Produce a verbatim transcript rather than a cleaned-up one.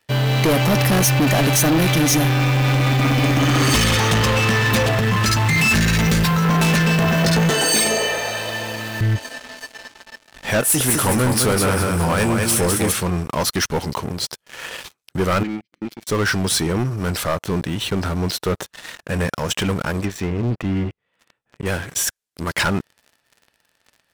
Der Podcast mit Alexander Gieser. Herzlich willkommen zu einer neuen Folge von Ausgesprochen Kunst. Wir waren im Kunsthistorischen Museum, mein Vater und ich, und haben uns dort eine Ausstellung angesehen, die, ja, man kann